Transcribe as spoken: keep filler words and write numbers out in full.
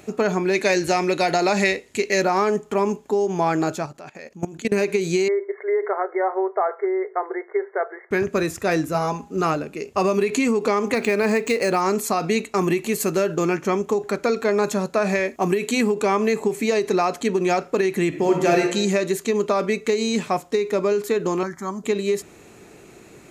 पर हमले का इल्ज़ाम लगा डाला है कि ईरान ट्रंप को मारना चाहता है। मुमकिन है कि ये इसलिए कहा गया हो ताकि अमेरिकी एस्टैब्लिशमेंट पर इसका इल्ज़ाम ना लगे। अब अमेरिकी हुकाम का कहना है कि ईरान साबिक अमेरिकी सदर डोनाल्ड ट्रंप को कत्ल करना चाहता है। अमेरिकी हुकाम ने खुफिया इतलात की बुनियाद पर एक रिपोर्ट जारी की है जिसके मुताबिक कई हफ्ते कबल से डोनाल्ड ट्रंप के लिए